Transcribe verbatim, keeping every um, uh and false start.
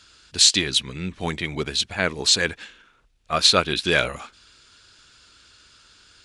The steersman, pointing with his paddle, said, "Our sight is there."